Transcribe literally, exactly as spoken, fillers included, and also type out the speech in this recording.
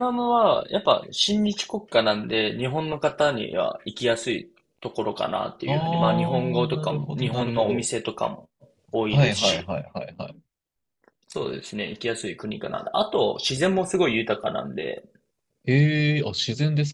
ナムは、やっぱ親日国家なんで、日本の方には行きやすいところかなっていうふうに、まあ日本語ああ、とかも、なるほど、日本のおなるほど。店とかも多いはいですし、はいはいはいはい。そうですね、行きやすい国かな。あと、自然もすごい豊かなんで、ええ、あ、自然です